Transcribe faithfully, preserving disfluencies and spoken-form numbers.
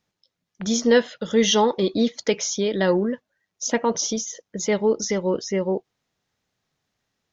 dix-neuf rue Jean et Yves Texier Laoule, cinquante-six, zéro zéro zéro.